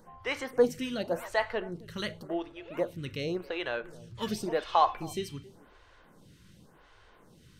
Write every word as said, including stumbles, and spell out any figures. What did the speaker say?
This is basically like a second collectible that you can get from the game. So, you know, obviously there's heart pieces, which